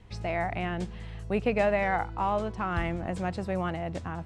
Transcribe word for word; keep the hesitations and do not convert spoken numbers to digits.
there, and we could go there all the time as much as we wanted. Uh,